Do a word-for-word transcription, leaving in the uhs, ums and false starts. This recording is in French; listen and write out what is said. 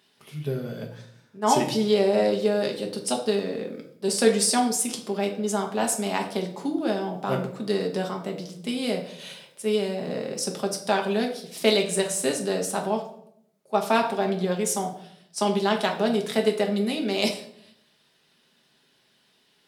plus de... Non, puis il euh, y, a, y a toutes sortes de, de solutions aussi qui pourraient être mises en place, mais à quel coût? Euh, on parle ouais. beaucoup de, de rentabilité. Euh, tu sais, euh, ce producteur-là qui fait l'exercice de savoir quoi faire pour améliorer son, son bilan carbone est très déterminé, mais